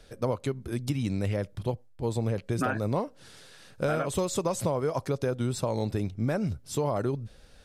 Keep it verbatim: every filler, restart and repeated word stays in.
Da var ikke grinene helt på topp og sånn helt i stand ennå. Uh, så, så da snar vi jo akkurat det du sa noen ting. Men så er det jo